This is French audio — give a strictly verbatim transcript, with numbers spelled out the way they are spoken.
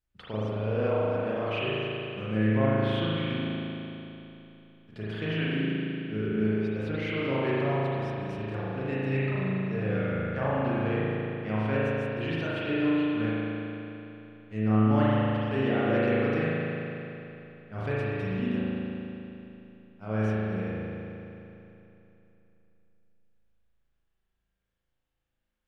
Trois heures, on a bien marché. On allait voir le saut du loup. C'était très joli. Le, le- la seule chose embêtante, que c'est- c'était en plein été quand il faisait euh, quarante degrés. Et en fait, c'était juste un filet d'eau qui coulait. Et normalement, il y a, tu sais, il y a un lac à côté. Et en fait, il était vide. Ah ouais, c'était.